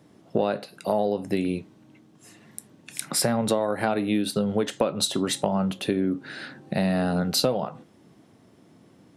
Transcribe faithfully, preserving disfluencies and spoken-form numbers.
what all of the sounds are, how to use them, which buttons to respond to, and so on.